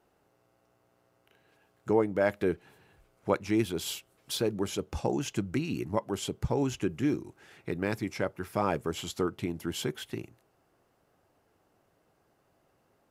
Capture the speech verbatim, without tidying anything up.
Going back to what Jesus said we're supposed to be and what we're supposed to do in Matthew chapter five, verses thirteen through sixteen.